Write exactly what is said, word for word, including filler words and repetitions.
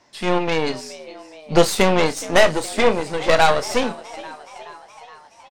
filmes, dos filmes, né, dos filmes no geral assim,